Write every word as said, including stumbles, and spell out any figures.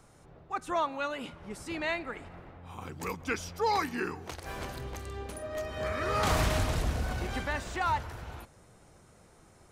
What's wrong, Willie? You seem angry. I will destroy you! Take your best shot!